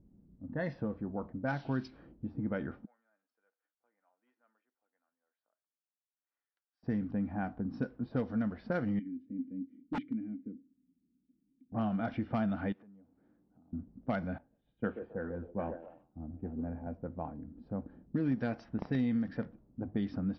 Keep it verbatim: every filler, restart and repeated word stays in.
Okay, so if you're working backwards, you think about your formula, and instead of plugging in all these numbers, you plug in on the other side. Same thing happens. So, so for number seven, you're going to do the same thing. You're just going to have to um, actually find the height, and you um, find the surface area as well, um, given that it has the volume. So really that's the same, except the base on this